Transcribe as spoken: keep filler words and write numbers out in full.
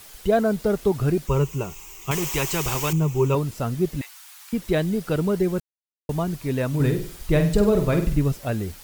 त्यानंतर तो घरी परतला आणि त्याच्या भावांना बोलावून सांगितले की त्यांनी कर्मदेवतेचा अपमान केल्यामुळे त्यांच्यावर वाईट दिवस आले.